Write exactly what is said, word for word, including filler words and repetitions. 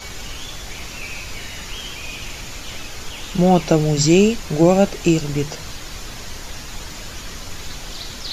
мотомузей город ирбит